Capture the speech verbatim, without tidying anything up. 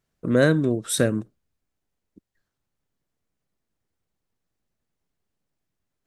تمام وسام.